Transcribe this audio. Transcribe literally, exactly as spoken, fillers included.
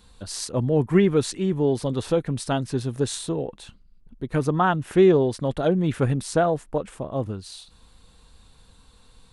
are more grievous evils under circumstances of this sort, because a man feels not only for himself but for others.